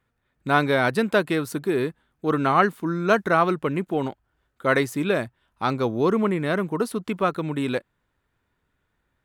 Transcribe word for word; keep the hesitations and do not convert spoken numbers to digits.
நாங்க அஜந்தா கேவ்ஸுக்கு ஒரு நாள் ஃபுல்லா டிராவல் பண்ணி போனோம், கடைசில அங்க ஒரு மணி நேரம் கூட சுத்திப் பார்க்க முடியல.